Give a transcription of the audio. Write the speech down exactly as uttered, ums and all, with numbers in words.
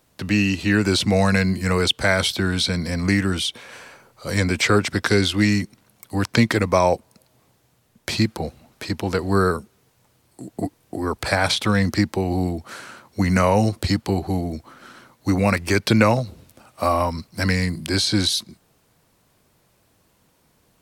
to be here this morning, you know, as pastors and, and leaders uh, in the church, because we we're thinking about people, people that we're we're pastoring, people who we know, people who we want to get to know. Um, I mean, this is